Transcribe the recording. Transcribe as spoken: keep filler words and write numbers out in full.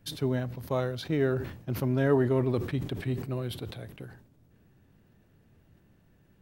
these two amplifiers here, and from there we go to the peak-to-peak noise detector.